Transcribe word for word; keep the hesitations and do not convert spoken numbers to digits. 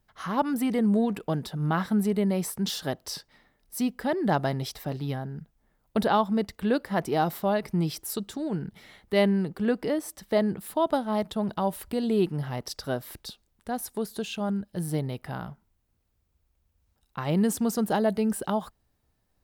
Haben Sie den Mut und machen Sie den nächsten Schritt. Sie können dabei nicht verlieren. Und auch mit Glück hat Ihr Erfolg nichts zu tun, denn Glück ist, wenn Vorbereitung auf Gelegenheit trifft. Das wusste schon Seneca. Eines muss uns allerdings auch